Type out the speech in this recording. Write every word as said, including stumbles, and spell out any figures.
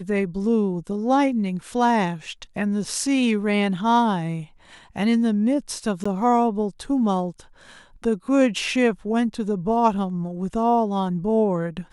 they blew, the lightning flashed, and the sea ran high, and in the midst of the horrible tumult the good ship went to the bottom with all on board.